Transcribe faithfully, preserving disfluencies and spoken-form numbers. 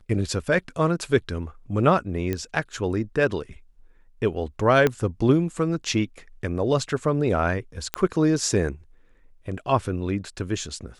In its effect on its victim, monotony is actually deadly. It will drive the bloom from the cheek and the luster from the eye as quickly as sin, and often leads to viciousness.